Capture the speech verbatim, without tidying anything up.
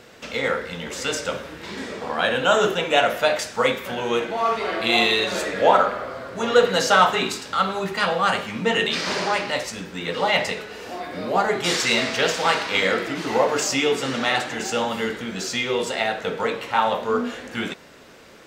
air in your system. All right, another thing that affects brake fluid is water. We live in the southeast. I mean, we've got a lot of humidity right next to the Atlantic. Water gets in just like air through the rubber seals in the master cylinder, through the seals at the brake caliper, through the